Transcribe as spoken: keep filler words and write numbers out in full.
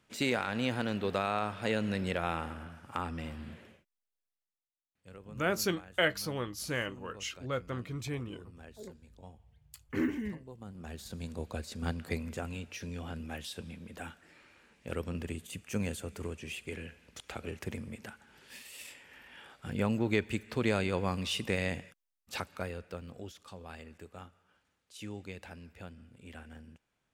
지 아니하는도다 하였느니라. 아멘. That's an excellent sandwich. Let them continue. 평범한 말씀인 것 같지만 굉장히 중요한 말씀입니다. 여러분들이 집중해서 들어주시기를 부탁을 드립니다. 영국의 빅토리아 여왕 시대 작가였던 오스카 와일드가 지옥의 단편이라는